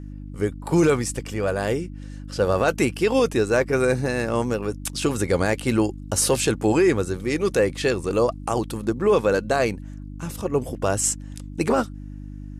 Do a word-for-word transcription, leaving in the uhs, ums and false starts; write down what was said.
וכולם מסתכלים עליי. עכשיו עבדתי, הכירו אותי, אז זה היה כזה עומר, ושוב, זה גם היה כאילו הסוף של פורים, אז הבינו את ההקשר, זה לא out of the blue, אבל עדיין, אף אחד לא מחופש, נגמר.